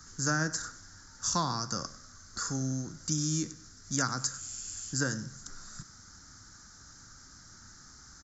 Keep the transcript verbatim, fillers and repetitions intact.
that hard to diet then